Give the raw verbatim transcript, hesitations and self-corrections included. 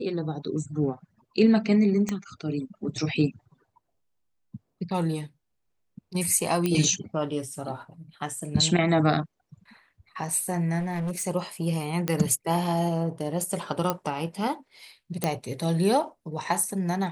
إلا بعد أسبوع، إيه المكان اللي أنت هتختاريه وتروحيه؟ ايطاليا. نفسي قوي إيش ايطاليا الصراحه، يعني حاسه ان انا اشمعنى بقى؟ حاسه ان انا نفسي اروح فيها، يعني درستها درست الحضاره بتاعتها بتاعت ايطاليا، وحاسه ان انا